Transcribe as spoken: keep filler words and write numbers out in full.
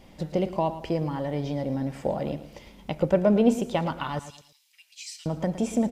tutte le coppie, ma la regina rimane fuori. Ecco, per bambini si chiama Asia, quindi ci sono tantissime